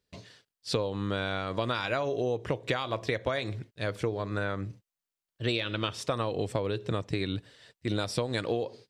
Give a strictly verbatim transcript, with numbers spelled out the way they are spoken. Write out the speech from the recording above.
som eh, var nära att plocka alla tre poäng eh, från eh, regerande mästarna och favoriterna till, till den här säsongen. Och